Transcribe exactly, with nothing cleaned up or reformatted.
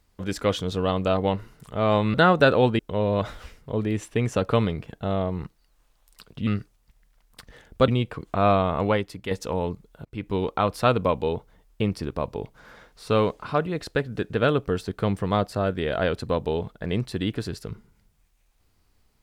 discussions around that one. Um, now that all the uh, all these things are coming, um, you, but you need uh, a way to get all people outside the bubble into the bubble. So how do you expect the developers to come from outside the IoT bubble and into the ecosystem?